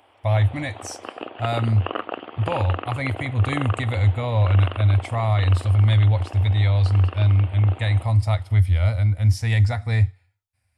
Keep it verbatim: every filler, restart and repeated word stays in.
five minutes. Um, but I think if people do give it a go and a, and a try and stuff, and maybe watch the videos and, and, and get in contact with you and, and see exactly